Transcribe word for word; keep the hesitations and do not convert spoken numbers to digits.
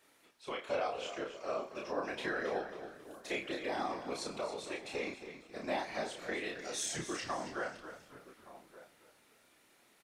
So I cut out a strip of the drawer material, taped it down with some double stick tape, and that has created a super strong grip.